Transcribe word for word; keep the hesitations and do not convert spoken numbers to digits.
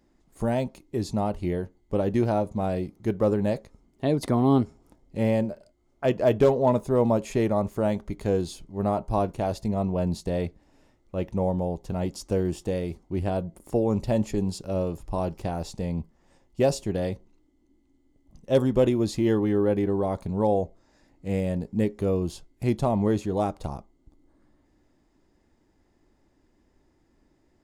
Frank is not here, but I do have my good brother Nick. Hey, what's going on? And I, I don't want to throw much shade on Frank because we're not podcasting on Wednesday like normal. Tonight's Thursday. We had full intentions of podcasting yesterday. Everybody was here. We were ready to rock and roll. And Nick goes, "Hey, Tom, where's your laptop?"